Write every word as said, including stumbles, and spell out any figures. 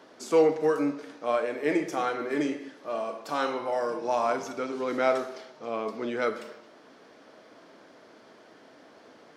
So important uh, in any time, in any uh, time of our lives. It doesn't really matter uh, when you have